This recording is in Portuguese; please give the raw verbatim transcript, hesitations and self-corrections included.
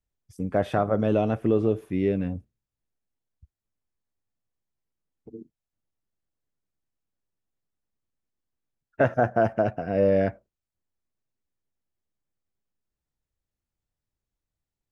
Se encaixava melhor na filosofia, né? É.